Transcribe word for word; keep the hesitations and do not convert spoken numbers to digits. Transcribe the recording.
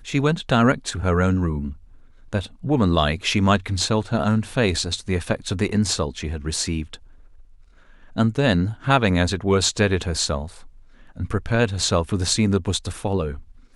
She went direct to her own room, that, woman-like, she might consult her own face as to the effects of the insult she had received. And then, having as it were steadied herself, and prepared herself for the scene that was to follow,